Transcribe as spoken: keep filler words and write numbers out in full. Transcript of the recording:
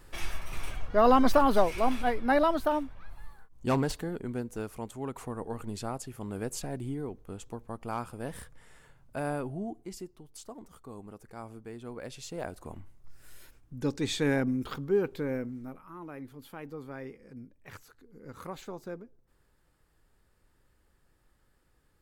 Ja, laat maar staan zo. Laat, nee, nee, laat maar staan. Jan Mesker, u bent uh, verantwoordelijk voor de organisatie van de wedstrijden hier op uh, Sportpark Lageweg. Uh, hoe is dit tot stand gekomen dat de K V B zo bij S J C uitkwam? Dat is uh, gebeurd uh, naar aanleiding van het feit dat wij een echt uh, grasveld hebben.